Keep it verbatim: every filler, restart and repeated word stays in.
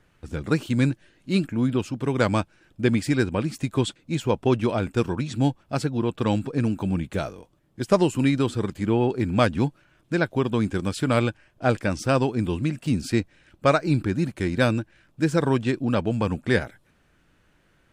del régimen, incluido su programa de misiles balísticos y su apoyo al terrorismo, aseguró Trump en un comunicado. Estados Unidos se retiró en mayo del acuerdo internacional alcanzado en dos mil quince para impedir que Irán desarrolle una bomba nuclear.